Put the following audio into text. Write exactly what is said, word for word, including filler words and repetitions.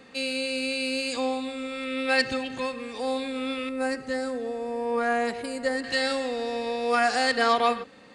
أمتكم أمة واحدة وأنا رب